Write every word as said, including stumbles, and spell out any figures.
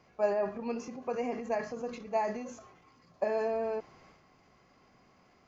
para, para o município poder realizar suas atividades uh,